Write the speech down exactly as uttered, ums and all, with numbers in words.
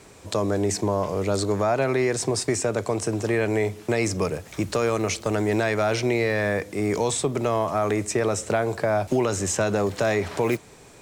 O tome nismo razgovarali jer smo svi sada koncentrirani na izbore. I to je ono što nam je najvažnije i osobno, ali i cijela stranka ulazi sada u taj politički